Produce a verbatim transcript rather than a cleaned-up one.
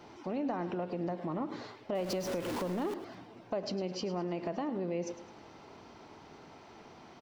వేసుకొని దాంట్లో కిందకి మనం ఫ్రై చేసి పెట్టుకున్న పచ్చిమిర్చి ఉన్నాయి కదా అవి వేసి